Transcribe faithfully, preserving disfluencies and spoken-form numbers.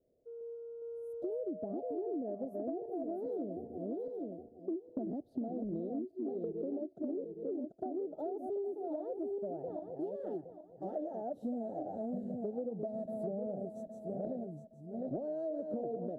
Scaredy Bat, you're nervous about flying. Perhaps my name might have been a clue. But we've all seen you fly before. Yeah. I have. The little bat flies. Why, I'm Nicole Mitchell.